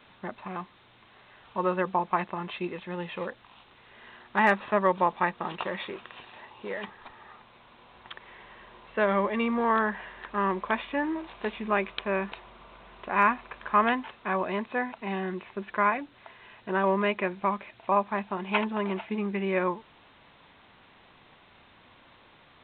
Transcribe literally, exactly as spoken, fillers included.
reptile, although their ball python sheet is really short. I have several ball python care sheets here. So, any more um, questions that you'd like to, to ask, comment, I will answer, and subscribe. And I will make a ball, ball python handling and feeding video